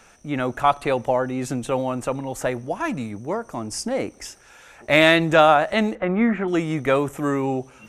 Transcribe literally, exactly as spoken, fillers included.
you know, cocktail parties and so on, someone will say, why do you work on snakes? And, uh, and, and usually you go through